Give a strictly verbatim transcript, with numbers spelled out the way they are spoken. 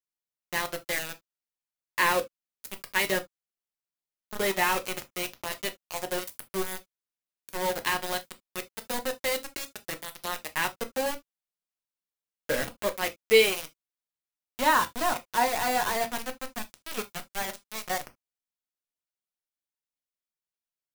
now that they're out to kind of live out in a big budget all those cool world adolescent quick fulfillment fantasies that they want not to have before. Fair. But like big. Yeah, no, I I I one hundred percent agree with that.